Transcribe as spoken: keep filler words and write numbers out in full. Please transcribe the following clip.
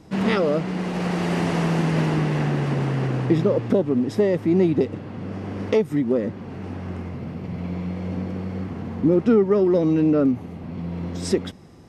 Power is not a problem, it's there if you need it, everywhere. We'll do a roll on in um, six